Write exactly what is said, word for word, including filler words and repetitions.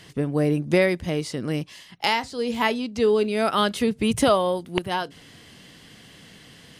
Been waiting very patiently. Ashley, how you doing? You're on Truth Be Told without...